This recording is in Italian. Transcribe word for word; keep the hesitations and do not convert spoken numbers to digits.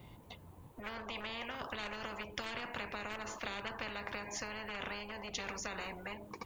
Nondimeno, la loro vittoria preparò la strada per la creazione del Regno di Gerusalemme.